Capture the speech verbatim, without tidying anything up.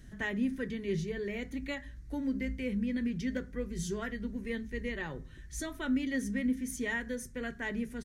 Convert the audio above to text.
tarifa de energia elétrica, como determina a medida provisória do governo federal. São famílias beneficiadas pela tarifa